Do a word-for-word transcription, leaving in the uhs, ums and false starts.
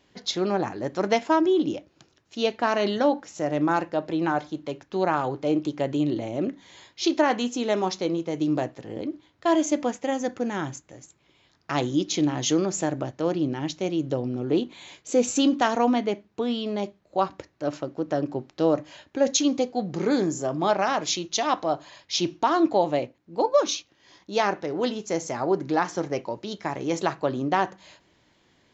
și unul alături de familie. Fiecare loc se remarcă prin arhitectura autentică din lemn și tradițiile moștenite din bătrâni, care se păstrează până astăzi. Aici, în ajunul sărbătorii nașterii Domnului, se simt arome de pâine coaptă făcută în cuptor, plăcinte cu brânză, mărar și ceapă și pancove, gogoși, iar pe ulițe se aud glasuri de copii care ies la colindat,